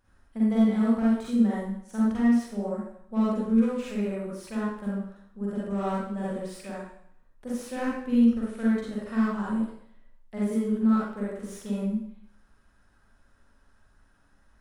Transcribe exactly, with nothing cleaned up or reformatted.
and then held by two men, sometimes four, while the brutal trader would strap them with a broad leather strap, the strap being preferred to the cowhide, as it would not break the skin.